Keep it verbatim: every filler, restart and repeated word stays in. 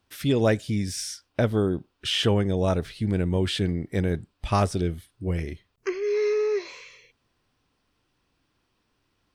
feel like he's ever showing a lot of human emotion in a positive way.